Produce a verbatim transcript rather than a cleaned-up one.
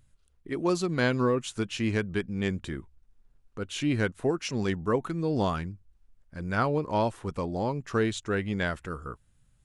It was a manroach that she had bitten into, but she had fortunately broken the line and now went off with a long trace dragging after her.